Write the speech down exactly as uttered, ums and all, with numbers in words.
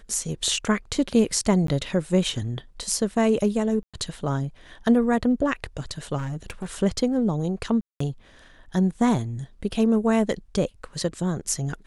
She abstractedly extended her vision to survey a yellow butterfly and a red and black butterfly that were flitting along in company, and then became aware that Dick was advancing up